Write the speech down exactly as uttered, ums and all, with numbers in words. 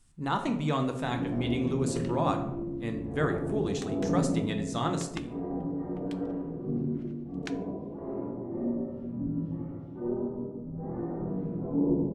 Nothing beyond the fact of meeting Louis abroad, and very foolishly trusting in his honesty.